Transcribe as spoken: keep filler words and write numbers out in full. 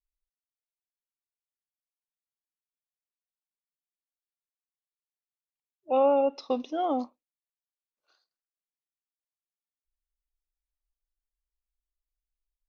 Oh, trop bien.